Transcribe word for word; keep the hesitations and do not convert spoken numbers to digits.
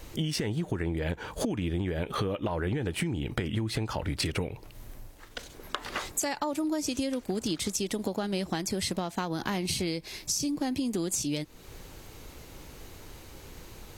一线医护人员、护理人员和老人院的居民被优先考虑接种。在澳中关系跌入谷底之际，中国官媒《环球时报》发文暗示，新冠病毒起源